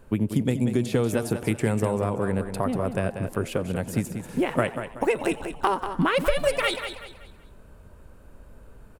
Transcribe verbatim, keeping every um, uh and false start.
we can keep making good shows. That's what Patreon's all about. We're going to talk yeah. about that in the first show of the next season. Yeah. Right. Okay, wait, wait. Uh, My Family Guy.